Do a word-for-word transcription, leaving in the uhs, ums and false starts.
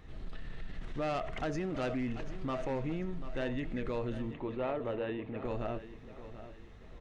و از این قبیل مفاهیم در یک نگاه زودگذر و در یک نگاه